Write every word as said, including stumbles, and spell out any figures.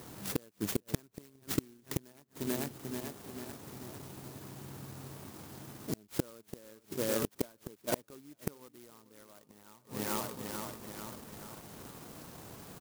says it's attempting to connect, connect, connect, connect. And so it says, so it's got this Echo utility on there right now. Now, now, now.